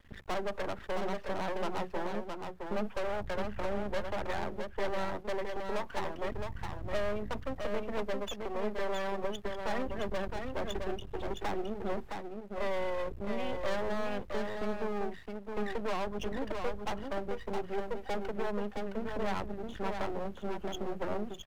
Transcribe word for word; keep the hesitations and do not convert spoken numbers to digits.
As operações nacionais da Amazônia não foram operações deflagradas pela, pela equipe local, né? É importante saber que a reserva chinesa é uma das principais reservas extrativas do país, né? É, e ela tem sido, tem sido alvo de muita preocupação desse nível por conta do aumento considerável dos desmatamentos nos últimos anos.